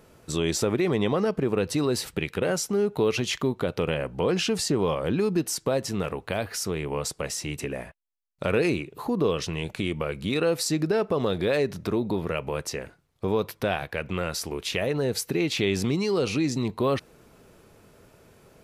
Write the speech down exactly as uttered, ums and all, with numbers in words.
Зои со временем она превратилась в прекрасную кошечку, которая больше всего любит спать на руках своего спасителя. Рэй – художник, и Багира всегда помогает другу в работе. Вот так одна случайная встреча изменила жизнь кошки.